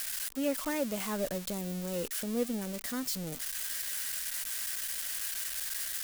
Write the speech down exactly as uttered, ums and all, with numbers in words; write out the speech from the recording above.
We acquired the habit of dining late from living on the continent.